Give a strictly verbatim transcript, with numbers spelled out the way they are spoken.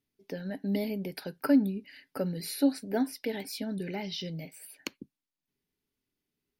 Cet homme mérite d'être connu comme source d'inspiration de la jeunesse.